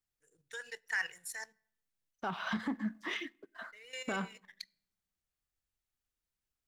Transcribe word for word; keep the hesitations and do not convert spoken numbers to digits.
الظل بتاع الإنسان. صح. صح. ايه.